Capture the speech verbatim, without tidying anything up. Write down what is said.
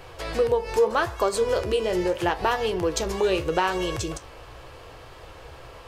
mười một Pro Max có dung lượng pin lần lượt là ba nghìn một trăm mười và ba nghìn chín trăm